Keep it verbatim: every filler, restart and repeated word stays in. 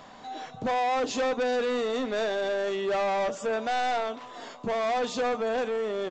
پاشو بریم ای یاسمن، پاشو بریم.